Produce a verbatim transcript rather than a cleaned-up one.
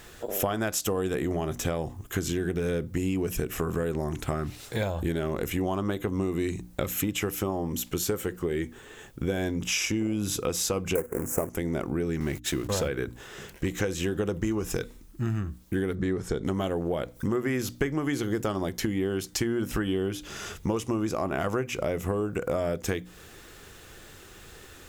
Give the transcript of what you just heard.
find that story that you want to tell, because you're going to be with it for a very long time. Yeah. You know, if you want to make a movie, a feature film specifically, then choose a subject and something that really makes you excited, right. because you're going to be with it. Mm-hmm. You're going to be with it no matter what. Movies, big movies will get done in like two years, two to three years. Most movies on average, I've heard, uh, take